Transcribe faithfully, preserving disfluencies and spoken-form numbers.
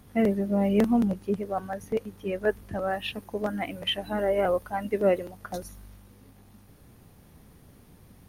Kale bibayeho mu gihe bamaze igihe batabasha kubona imishahara yabo kandi bari mu kazi